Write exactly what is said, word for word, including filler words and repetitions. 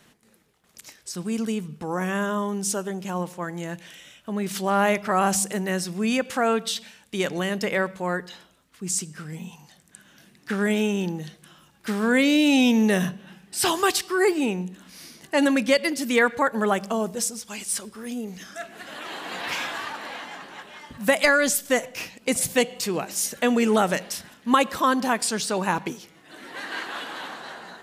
So we leave brown Southern California and we fly across, and as we approach the Atlanta airport, we see green, green, green, so much green. And then we get into the airport and we're like, oh, this is why it's so green. The air is thick. It's thick to us, and we love it. My contacts are so happy.